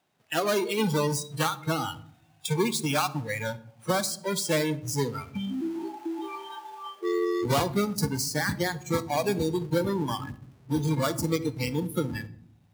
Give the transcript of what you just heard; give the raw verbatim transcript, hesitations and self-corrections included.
L A Angels dot com. To reach the operator, press or say zero. Welcome to the SAC-AFTRA Automated Billing Line. Would you like to make a payment from them?